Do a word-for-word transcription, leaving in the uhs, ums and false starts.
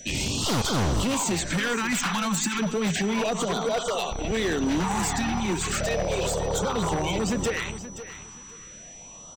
This is Paradise one oh seven point three. What's up? What's up? We're lost in music. twenty-four hours a day.